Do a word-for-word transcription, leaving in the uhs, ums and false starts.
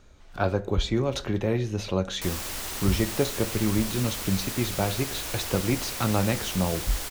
Adequació als criteris de selecció: projectes que prioritzen els principis bàsics establits en l'annex nou.